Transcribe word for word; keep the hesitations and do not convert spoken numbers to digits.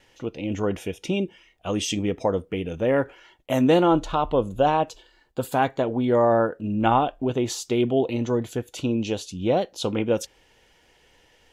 with Android fifteen. At least you can be a part of beta there. And then on top of that, the fact that we are not with a stable Android fifteen just yet. So maybe that's